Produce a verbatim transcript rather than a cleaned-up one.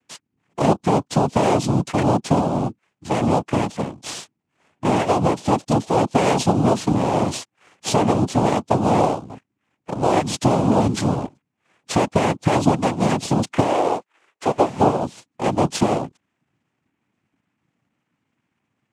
Up to two thousand twenty-two demographics. With over fifty-four thousand listeners, seventy-eight the world. Awards two hundred. Check out President Nixon's call for the health of the truth.